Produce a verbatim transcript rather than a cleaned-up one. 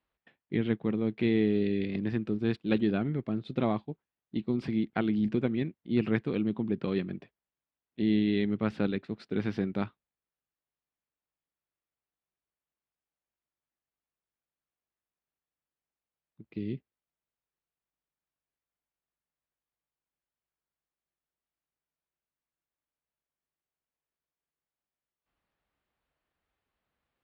Y recuerdo que en ese entonces le ayudaba a mi papá en su trabajo y conseguí alguito también y el resto él me completó obviamente. Y me pasé al Xbox trescientos sesenta. Ok.